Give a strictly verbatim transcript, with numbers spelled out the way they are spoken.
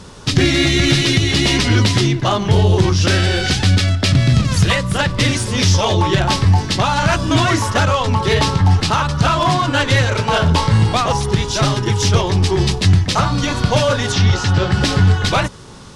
Ты в любви поможешь. Вслед за песней шел я по родной сторонке, оттого, наверно, повстречал девчонку. Там, где в поле чистом